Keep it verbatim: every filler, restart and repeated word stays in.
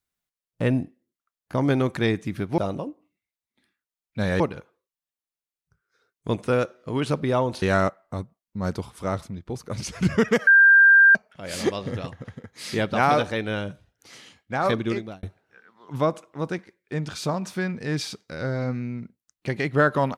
En kan men ook creatiever worden dan? Nou ja, worden. Want uh, hoe is dat bij jou ontstaan? Ja, had mij toch gevraagd om die podcast te doen. Oh ja, dat was het wel. Je hebt daar nou, geen, uh, nou, geen bedoeling ik, bij. Wat, wat ik interessant vind is... Um, kijk, ik werk al een